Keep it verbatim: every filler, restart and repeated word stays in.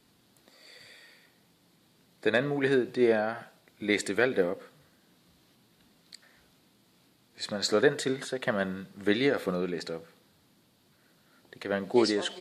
Den anden mulighed, det er læs det valgte op. Hvis man slår den til, så kan man vælge at få noget læst op. Det kan være en god idé at